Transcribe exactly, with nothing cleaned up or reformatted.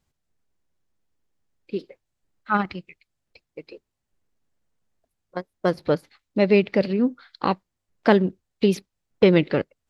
ठीक है। हाँ ठीक है ठीक है ठीक। बस बस बस, मैं वेट कर रही हूँ। आप कल प्लीज पेमेंट कर